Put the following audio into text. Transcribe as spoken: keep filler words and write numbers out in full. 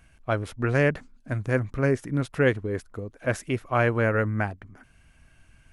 I was bled and then placed in a strait-waistcoat as if I were a madman.